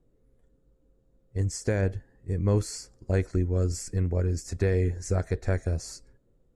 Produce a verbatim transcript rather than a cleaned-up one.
Instead, it most likely was in what is today Zacatecas.